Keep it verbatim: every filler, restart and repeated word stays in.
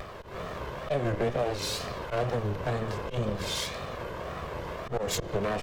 every bit as Adam and Eve were supernatural.